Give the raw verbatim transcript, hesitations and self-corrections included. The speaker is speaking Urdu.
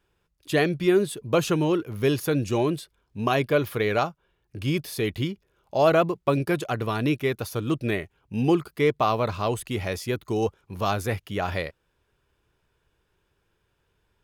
چیمپئنز بشمول ولسن جونز، مائیکل فریرا، گیت سیٹھی اور اب پنکج اڈوانی کے تسلط نے ملک کے پاور ہاؤس کی حیثیت کو واضح کیا ہے۔